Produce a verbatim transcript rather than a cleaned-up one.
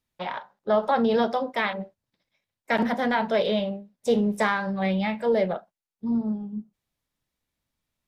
อะแล้วตอนนี้เราต้องการการพัฒนาตัวเองจริงจังอะไรเงี้ยก็เลยแบบอืม